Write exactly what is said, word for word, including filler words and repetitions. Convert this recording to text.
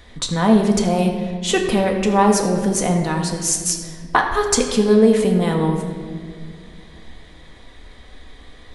Naivete should characterize authors and artists, but particularly female authors.